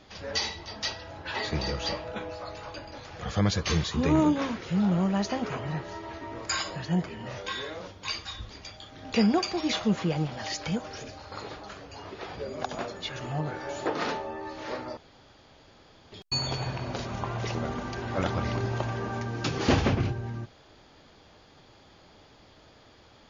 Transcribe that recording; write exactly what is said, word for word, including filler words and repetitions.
Sí, ja ho sé. Però fa massa temps, s'entén. No, no, no, l'has d'entendre. L'has d'entendre. Que no puguis confiar ni en els teus. Això és molt gros. Hola, Jorge.